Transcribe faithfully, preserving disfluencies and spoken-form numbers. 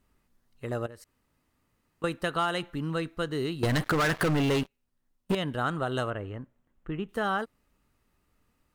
இளவரசி, வைத்த காலை பின் வைப்பது எனக்கு வழக்கமில்லை என்றான் வல்லவரையன். பிடித்தால்